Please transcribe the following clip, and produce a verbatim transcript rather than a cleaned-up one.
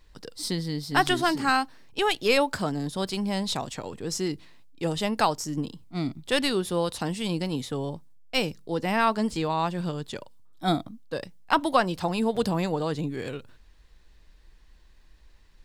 的。是是 是, 是。那就算他，因为也有可能说，今天小球就是有先告知你，嗯，就例如说传讯你跟你说，哎、欸，我等一下要跟吉娃娃去喝酒，嗯，对，啊，不管你同意或不同意，我都已经约了。